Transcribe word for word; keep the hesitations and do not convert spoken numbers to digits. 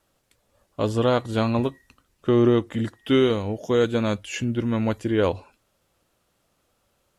Азыраак жаңылык, көбүрөөк иликтөө окуя жана түшүндүрмө материал.